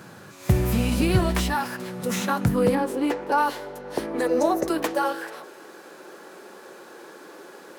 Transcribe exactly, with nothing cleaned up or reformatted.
В її очах душа твоя зліта, немов той птах.